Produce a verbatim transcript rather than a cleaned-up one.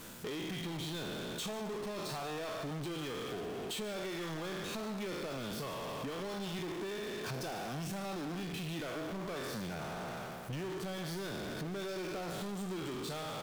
에이피통신은 처음부터 잘해야 본전이었고 최악의 경우엔 파국이었다면서 영원히 기록될 가장 이상한 올림픽이라고 평가했습니다. 뉴욕타임스는 금메달을 딴 선수들조차